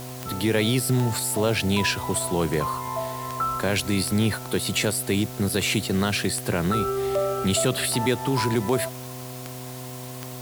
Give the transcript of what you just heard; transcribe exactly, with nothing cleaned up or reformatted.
Героизм в сложнейших условиях. Каждый из них, кто сейчас стоит на защите нашей страны, несет в себе ту же любовь